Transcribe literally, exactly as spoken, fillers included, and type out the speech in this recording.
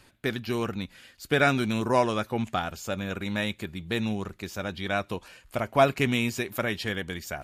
per giorni, sperando in un ruolo da comparsa nel remake di Ben-Hur che sarà girato fra qualche mese fra i celebri sassi.